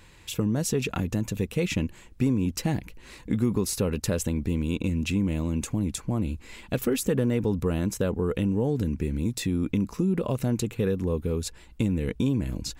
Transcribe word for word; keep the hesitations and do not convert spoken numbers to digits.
For message identification, B M I Tech. Google started testing B M I in Gmail in twenty twenty. At first, it enabled brands that were enrolled in B M I to include authenticated logos in their emails.